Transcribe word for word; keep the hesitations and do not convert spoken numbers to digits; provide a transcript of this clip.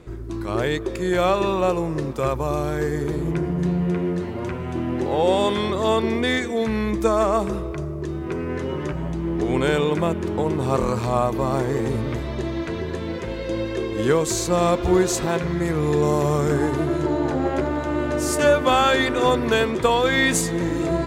Kaikkialla lunta vain, on onni unta, unelmat on harhaa vain. Jos saapuis hän milloin, se vain onnen toisi.